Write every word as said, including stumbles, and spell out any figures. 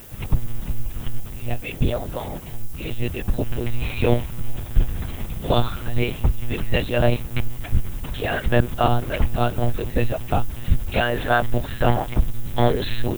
Vous avez bien entendu que j'ai des propositions. Moi, allez, je vais exagérer. quinze, même pas, même pas, non, je n'exagère pas. quinze à vingt pour cent en dessous